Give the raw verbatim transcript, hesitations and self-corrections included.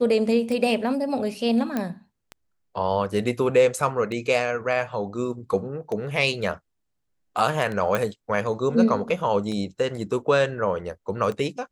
Tôi đêm thấy thấy đẹp lắm, thấy mọi người khen lắm à. Ồ, vậy đi tour đêm xong rồi đi ra ra Hồ Gươm cũng cũng hay nhỉ. Ở Hà Nội thì ngoài Hồ Gươm nó còn một Ừ. cái hồ gì tên gì tôi quên rồi nhỉ, cũng nổi tiếng á.